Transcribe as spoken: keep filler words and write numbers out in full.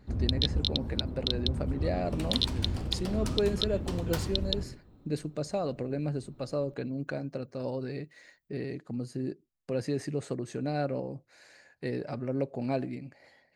tiene que ser como que la pérdida de un familiar, ¿no? Si no, pueden ser acumulaciones de su pasado, problemas de su pasado que nunca han tratado de, eh, como se, por así decirlo, solucionar o eh, hablarlo con alguien.